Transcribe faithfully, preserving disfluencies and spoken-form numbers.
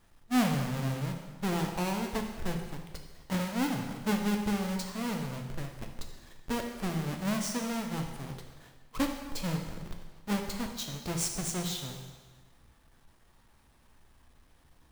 Disposition.